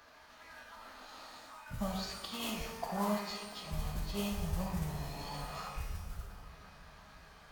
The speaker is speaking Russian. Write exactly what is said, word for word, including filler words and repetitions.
морские котики на день луны.